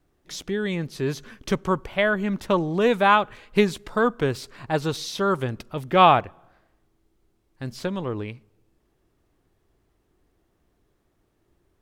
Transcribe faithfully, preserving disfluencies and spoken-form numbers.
experiences to prepare him to live out his purpose as a servant of God. And similarly,